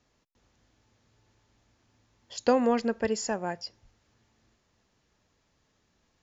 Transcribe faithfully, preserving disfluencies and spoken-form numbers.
что можно порисовать